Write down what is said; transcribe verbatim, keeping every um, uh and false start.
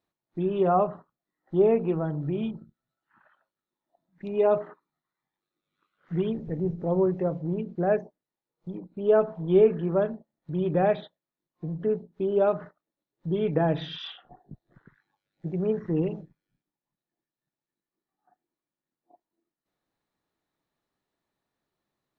P of A given B, P of B, that is probability of B, plus P of A given B dash into P of B dash. It means